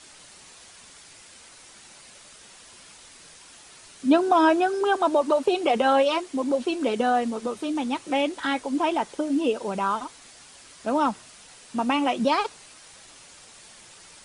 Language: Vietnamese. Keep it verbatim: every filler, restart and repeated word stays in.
nhưng mà nhưng nhưng mà một bộ phim để đời em, một bộ phim để đời, một bộ phim mà nhắc đến ai cũng thấy là thương hiệu ở đó, đúng không, mà mang lại giá